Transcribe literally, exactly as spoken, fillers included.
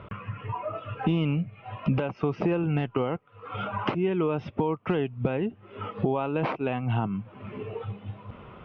In The Social Network, Thiel was portrayed by Wallace Langham.